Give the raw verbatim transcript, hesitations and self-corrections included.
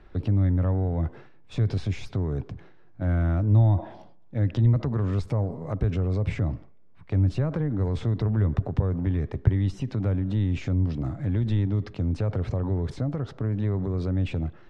кино и мирового, все это существует. Но кинематограф же стал, опять же, разобщен. В кинотеатре голосуют рублем, покупают билеты. Привезти туда людей еще нужно. Люди идут в кинотеатры в торговых центрах, справедливо было замечено.